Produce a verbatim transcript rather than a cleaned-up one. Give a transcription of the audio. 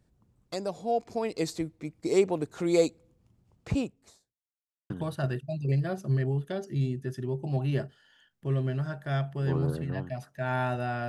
And the whole point is to be able to create peaks. Cosa, de hecho, cuando vengas, me buscas y te sirvo como guía. Por lo menos acá podemos ir a Bueno. cascadas.